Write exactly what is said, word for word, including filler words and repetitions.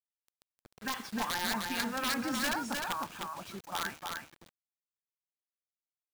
That's why I feel that I deserve a part of what is right.